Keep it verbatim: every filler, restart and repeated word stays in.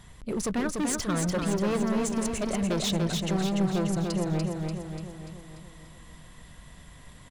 It was about this time that he realized his pet ambition of joining the Horse Artillery.